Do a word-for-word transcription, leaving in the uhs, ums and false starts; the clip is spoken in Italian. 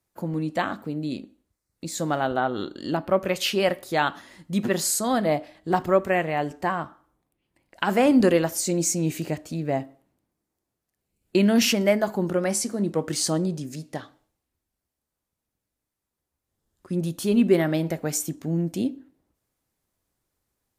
comunità, quindi insomma la, la, la propria cerchia di persone, la propria realtà, avendo relazioni significative e non scendendo a compromessi con i propri sogni di vita. Quindi tieni bene a mente questi punti